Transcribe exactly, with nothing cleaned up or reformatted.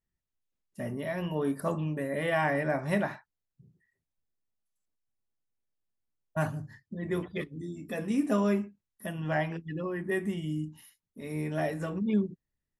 Chả nhẽ ngồi không để a i ấy làm hết à? À, người điều khiển thì cần ít thôi, cần vài người thôi, thế thì eh, lại giống như